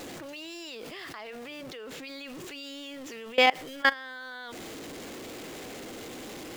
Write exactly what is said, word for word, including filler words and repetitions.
Me, I've been to Philippines, Vietnam.